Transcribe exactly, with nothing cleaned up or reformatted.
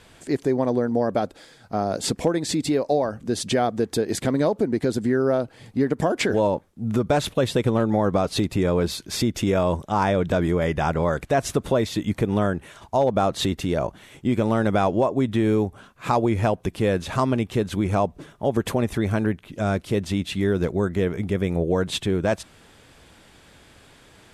if they want to learn more about uh, supporting C T O or this job that uh, is coming open because of your uh, your departure. Well, the best place they can learn more about C T O is C T O I O W A dot org. That's the place that you can learn all about C T O. You can learn about what we do, how we help the kids, how many kids we help, over twenty-three hundred uh, kids each year that we're give, giving awards to. That's